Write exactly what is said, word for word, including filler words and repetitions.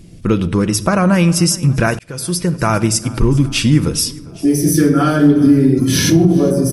Produtores paranaenses em práticas sustentáveis e produtivas. Nesse cenário de chuvas